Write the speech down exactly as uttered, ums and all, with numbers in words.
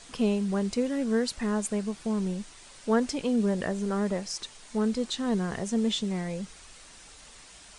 came when two diverse paths lay before me, one to England as an artist, one to China as a missionary.